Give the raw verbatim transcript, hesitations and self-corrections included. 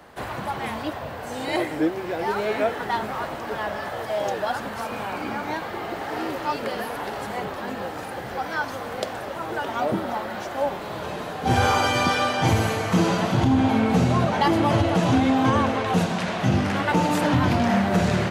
Đến đi ăn đi nữa đó.